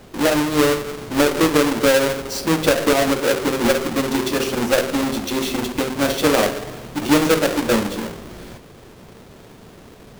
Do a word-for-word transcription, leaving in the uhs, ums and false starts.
Janie, my będę snucia piany, jak będziecie jeszcze za pięć, dziesięć, piętnaście lat. I wiem, że taki będzie.